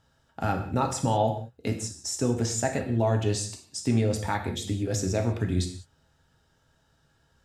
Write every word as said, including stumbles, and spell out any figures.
Um, not small, it's still the second largest stimulus package the U S has ever produced.